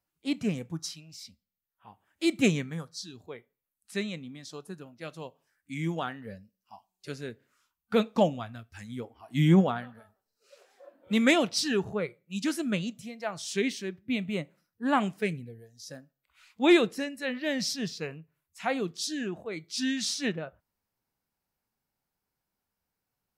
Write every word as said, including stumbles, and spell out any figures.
一点也不清醒，好，一点也没有智慧。箴言里面说，这种叫做愚顽人，好，就是跟共玩的朋友，好，愚顽人。你没有智慧，你就是每一天这样随随便便浪费你的人生。唯有真正认识神，才有智慧知识的